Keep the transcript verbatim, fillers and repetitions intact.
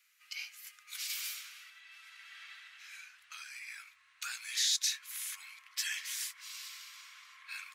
Death. I am banished from death, and